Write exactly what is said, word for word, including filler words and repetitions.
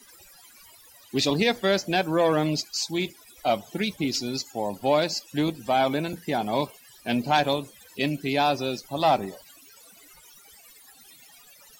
We shall hear first Ned Rorem's suite of three pieces for voice, flute, violin, and piano, entitled In Piazza's Palladio.